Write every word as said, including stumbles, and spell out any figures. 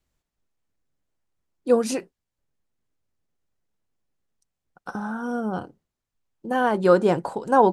用日啊，那有点酷。那我